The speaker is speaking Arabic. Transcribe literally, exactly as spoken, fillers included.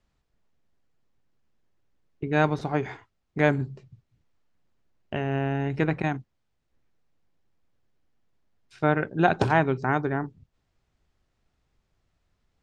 إجابة صحيحة. جامد. آه كده كام؟ فرق، لا، تعادل تعادل يا عم.